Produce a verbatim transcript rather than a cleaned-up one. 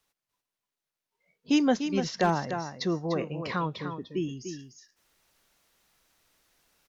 He must he be disguised, disguised to avoid, to avoid encounters, encounters with these.